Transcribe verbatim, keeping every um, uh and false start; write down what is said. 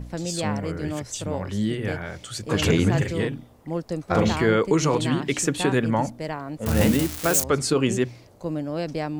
familiare sont, di euh, un effectivement nostro liés sud à tous ces e un achats messaggio immatériels. molto Donc importante euh, di aujourd'hui, rinascita e di exceptionnellement, on speranza. n'est pas Io, sponsorisé come noi abbiamo